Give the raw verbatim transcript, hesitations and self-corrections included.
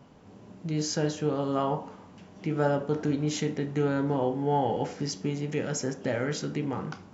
this size will allow developer to initiate the development of more office space if it assess there is a demand